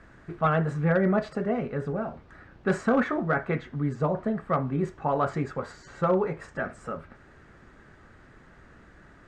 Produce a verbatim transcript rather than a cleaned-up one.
We find this very much today as well. The social wreckage resulting from these policies was so extensive